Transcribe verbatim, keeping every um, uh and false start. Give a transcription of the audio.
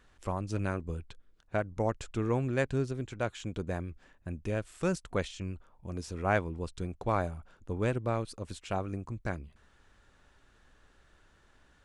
Franz and Albert had brought to Rome letters of introduction to them, and their first question on his arrival was to inquire the whereabouts of his travelling companion.